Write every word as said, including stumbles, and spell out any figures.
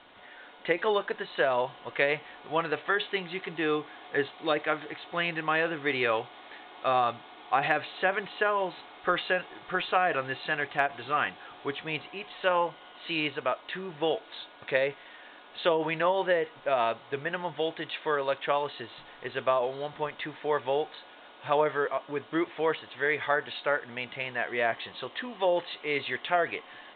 take a look at the cell, okay? One of the first things you can do is, like I've explained in my other video, um, I have seven cells per, per side on this center tap design, which means each cell sees about two volts, okay? So we know that uh, the minimum voltage for electrolysis is about one point two four volts. However, uh, with brute force, it's very hard to start and maintain that reaction. So two volts is your target.